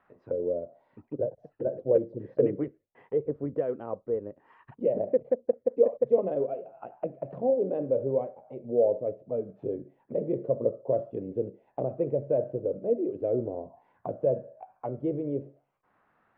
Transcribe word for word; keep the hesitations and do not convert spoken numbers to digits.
So uh, let's let's wait and see. And if we if we don't, I'll bin it. Yeah, Jono, I, I I can't remember who I it was I spoke to. Maybe a couple of questions, and and I think I said to them, maybe it was Omar. I said, I'm giving you